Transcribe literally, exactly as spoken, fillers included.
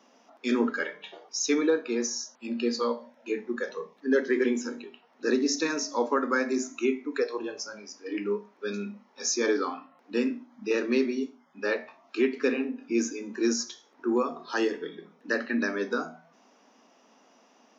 anode current. Similar case in case of gate to cathode in the triggering circuit. The resistance offered by this gate to cathode junction is very low when S C R is on. Then there may be that gate current is increased to a higher value that can damage the